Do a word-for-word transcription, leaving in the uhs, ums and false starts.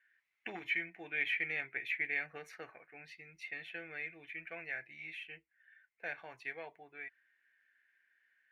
陆军部队训练北区联合测考中心前身为陆军装甲第一师，代号捷豹部队。